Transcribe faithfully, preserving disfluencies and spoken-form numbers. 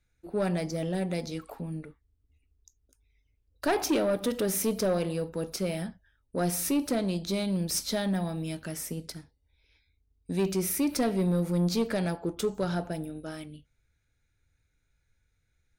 kuwa na jalada jekundu. Kati ya watoto sita waliopotea, wa sita ni Jane, msichana wa miaka sita. Viti sita vimevunjika na kutupwa hapa nyumbani.